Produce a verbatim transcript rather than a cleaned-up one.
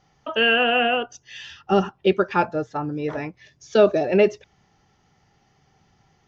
it. Uh, apricot does sound amazing. So good. And it's